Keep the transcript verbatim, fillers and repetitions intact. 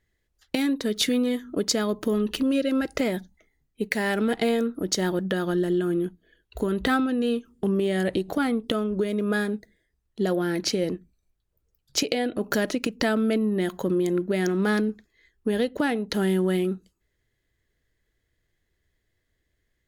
Ento cwinye ocako pong ki mirima matek i kare ma en ocako doko lalonyo kun tamo ni omyero ikwany tong gweni man lawang acel ci en okati ki tam me neko min gweno man wek ikwany tonge weng.